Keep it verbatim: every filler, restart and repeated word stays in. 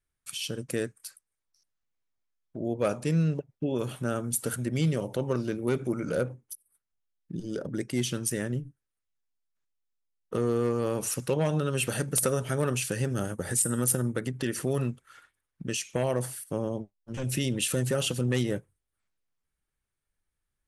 في الشركات. وبعدين برضو احنا مستخدمين يعتبر للويب وللاب، الابليكيشنز يعني. أه فطبعا انا مش بحب استخدم حاجه وانا مش فاهمها. بحس ان مثلا بجيب تليفون مش بعرف، أه مش فاهم فيه مش فاهم فيه عشرة في المية.